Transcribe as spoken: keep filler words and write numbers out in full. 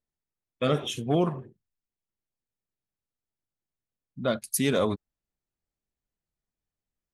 ثلاث شهور؟ لا كتير قوي.